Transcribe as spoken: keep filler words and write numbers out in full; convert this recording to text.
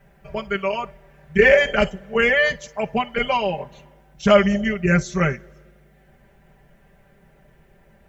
upon the Lord. They that wait upon the Lord shall renew their strength.